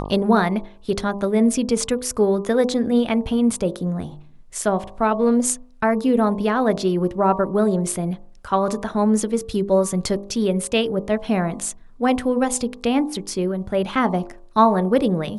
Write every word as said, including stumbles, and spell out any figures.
In one, he taught the Lindsay District School diligently and painstakingly, solved problems, argued on theology with Robert Williamson, called at the homes of his pupils and took tea in state with their parents, went to a rustic dance or two and played havoc, all unwittingly,